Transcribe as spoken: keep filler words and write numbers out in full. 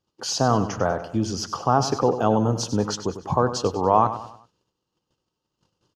Soundtrack uses classical elements mixed with parts of rock